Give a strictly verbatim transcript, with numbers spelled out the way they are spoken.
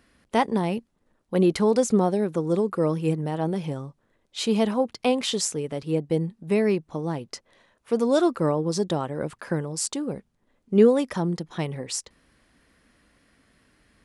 That night, when he told his mother of the little girl he had met on the hill, she had hoped anxiously that he had been very polite, for the little girl was a daughter of Colonel Stuart, newly come to Pinehurst.